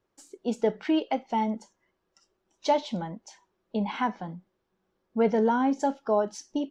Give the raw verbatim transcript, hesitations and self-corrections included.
is the pre-Advent judgment in heaven, where the lives of God's people